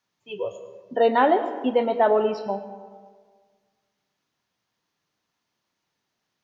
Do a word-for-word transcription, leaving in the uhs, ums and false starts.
renales y de metabolismo.